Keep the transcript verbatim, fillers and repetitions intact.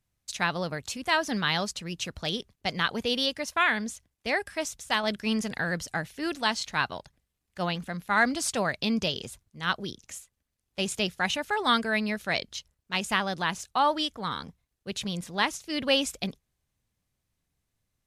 Travel over two thousand miles to reach your plate, but not with eighty acres Farms. Their crisp salad greens and herbs are food less traveled, going from farm to store in days, not weeks. They stay fresher for longer in your fridge. My salad lasts all week long, which means less food waste and